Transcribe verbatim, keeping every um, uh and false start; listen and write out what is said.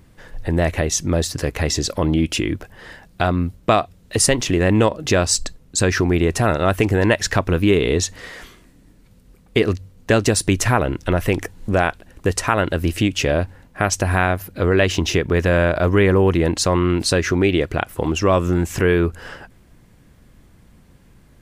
in their case, most of their cases on YouTube. Um, but essentially, they're not just social media talent. And I think in the next couple of years, it'll they'll just be talent. And I think that the talent of the future has to have a relationship with a, a real audience on social media platforms rather than through